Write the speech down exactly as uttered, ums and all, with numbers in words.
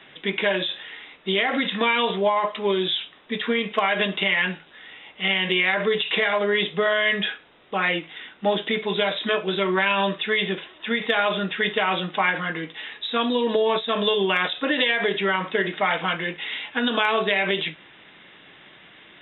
because the average miles walked was between five and ten, and the average calories burned by most people's estimate was around three to three thousand, three thousand five hundred. Some a little more, some a little less, but it averaged around thirty-five hundred, and the miles average